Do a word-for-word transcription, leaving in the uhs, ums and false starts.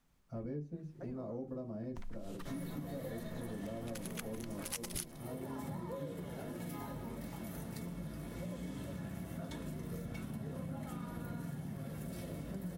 A veces una obra maestra artística es revelada en forma